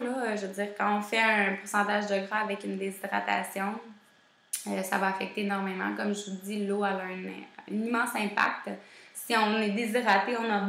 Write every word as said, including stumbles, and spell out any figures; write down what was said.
Là, je veux dire, quand on fait un pourcentage de gras avec une déshydratation, euh, ça va affecter énormément. Comme je vous dis, l'eau a un, un immense impact. Si on est déshydraté, on a